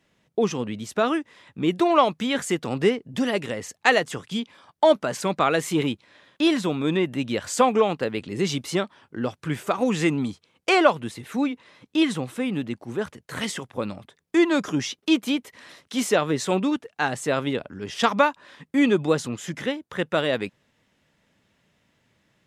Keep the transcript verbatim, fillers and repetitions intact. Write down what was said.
aujourd'hui disparu, mais dont l'empire s'étendait de la Grèce à la Turquie en passant par la Syrie. Ils ont mené des guerres sanglantes avec les Égyptiens, leurs plus farouches ennemis. Et lors de ces fouilles, ils ont fait une découverte très surprenante. Une cruche hittite qui servait sans doute à servir le charba, une boisson sucrée préparée avec